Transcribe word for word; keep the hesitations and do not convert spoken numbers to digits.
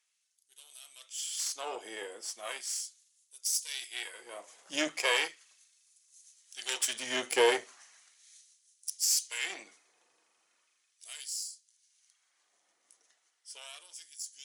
We don't have much snow here. It's nice. Let's stay here. Yeah. U K. They go to the U K. Spain. Nice. So I don't think it's good.